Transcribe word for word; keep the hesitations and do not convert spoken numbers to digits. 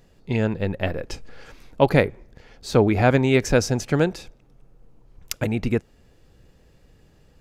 in and edit. Okay, so we have an E X S instrument. I need to get